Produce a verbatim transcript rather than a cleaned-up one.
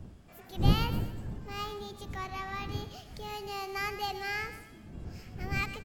好きです。毎日こだわり牛乳飲んでます。